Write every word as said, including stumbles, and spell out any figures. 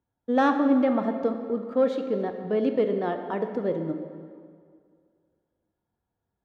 അല്ലാഹുവിൻ്റെ മഹത്വം ഉദ്ഘോഷിക്കുന്ന ബലിപെരുന്നാൾ അടുത്തുവരുന്നു.